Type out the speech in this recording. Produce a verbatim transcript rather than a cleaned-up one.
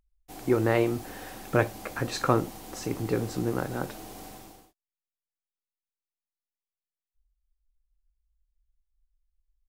your name, but I, I just can't see them doing something like that.